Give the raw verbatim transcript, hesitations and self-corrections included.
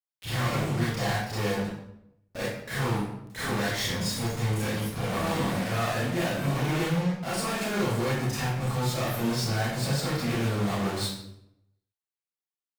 Count redacted, like code corrections for things that you put on. Oh my god, yeah, no, mm-hmm. That's why I try to avoid the technical stuff in this and that, because I start to get into the numbers.